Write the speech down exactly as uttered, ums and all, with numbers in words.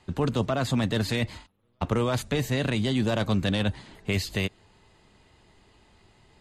el puerto para someterse a pruebas P C R y ayudar a contener este